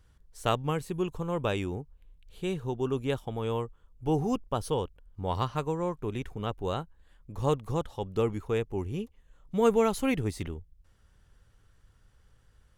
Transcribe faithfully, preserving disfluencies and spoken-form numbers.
ছাবমাৰ্ছিবলখনৰ বায়ু শেষ হ'বলগীয়া সময়ৰ বহুত পাছত মহাসাগৰৰ তলিত শুনা পোৱা ঘট ঘট শব্দৰ বিষয়ে পঢ়ি মই বৰ আচৰিত হৈছিলোঁ।